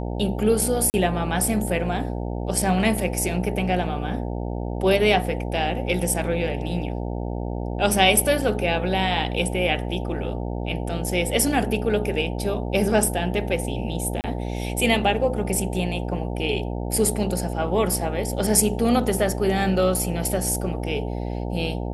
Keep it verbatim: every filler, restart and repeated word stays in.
incluso si la mamá se enferma, o sea, una infección que tenga la mamá, puede afectar el desarrollo del niño. O sea, esto es lo que habla este artículo. Entonces, es un artículo que de hecho es bastante pesimista. Sin embargo, creo que sí tiene como que sus puntos a favor, ¿sabes? O sea, si tú no te estás cuidando, si no estás como que eh,